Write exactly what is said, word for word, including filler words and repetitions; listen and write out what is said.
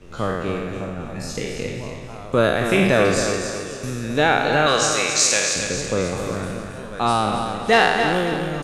card game, if I'm not mistaken. But I think that was that that was the extent of this playoff run. Um, that.